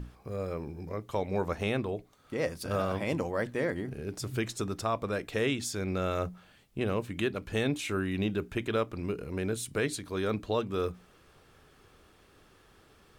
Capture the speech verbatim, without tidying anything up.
um, I'd call it more of a handle. Yeah, it's a um, handle right there. You're... It's affixed to the top of that case, and uh, you know, if you get in a pinch or you need to pick it up and move, I mean, it's basically unplug the